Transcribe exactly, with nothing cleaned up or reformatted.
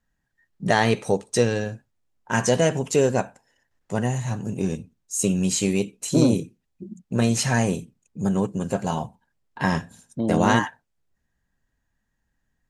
ได้พบเจออาจจะได้พบเจอกับวัฒนธรรมอื่นๆสิ่งมีชีวิตที่อืมไม่ใช่มนุษย์เหมือนกับเราอ่าอืแต่ว่าม